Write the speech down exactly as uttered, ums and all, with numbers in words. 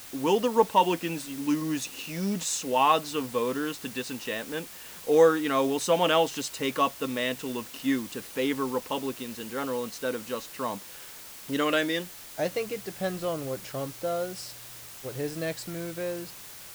will the Republicans lose huge swaths of voters to disenchantment? Or, you know, will someone else just take up the mantle of Q to favor Republicans in general instead of just Trump? You know what I mean? I think it depends on what Trump does, what his next move is.